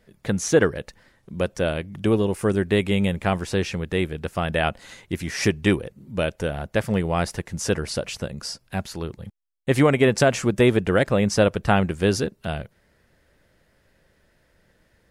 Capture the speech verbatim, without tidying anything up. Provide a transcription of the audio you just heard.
consider it. But uh, do a little further digging and conversation with David to find out if you should do it. But uh, definitely wise to consider such things. Absolutely. If you want to get in touch with David directly and set up a time to visit, uh,